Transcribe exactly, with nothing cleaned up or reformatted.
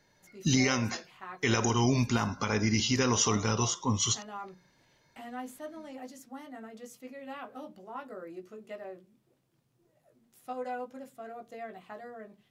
Liang elaboró un plan para dirigir a los soldados con sus And I suddenly, I just went and I just figured out, oh, Blogger, you put get a photo, put a photo up there and a header, and